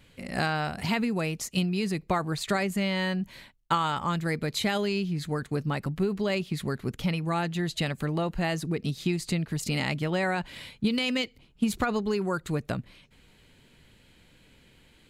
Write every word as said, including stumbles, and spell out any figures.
uh, heavyweights in music, Barbra Streisand, Uh, Andre Bocelli. He's worked with Michael Bublé. He's worked with Kenny Rogers, Jennifer Lopez, Whitney Houston, Christina Aguilera. You name it, he's probably worked with them.